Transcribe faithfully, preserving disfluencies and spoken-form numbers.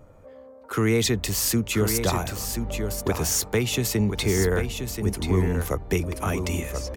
Created to suit your Created style, to suit your style, with a spacious interior, with, a spacious with interior, room for big with ideas.